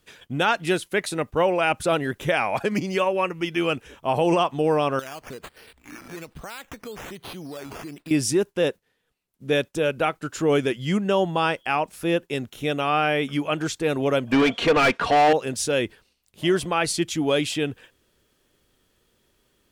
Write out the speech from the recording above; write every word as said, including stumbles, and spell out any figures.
not just fixing a prolapse on your cow. I mean, y'all want to be doing a whole lot more on her outfit. In a practical situation, is it that that uh, Doctor Troy, that you know my outfit, and can I? You understand what I'm doing? Can I call and say, "Here's my situation"?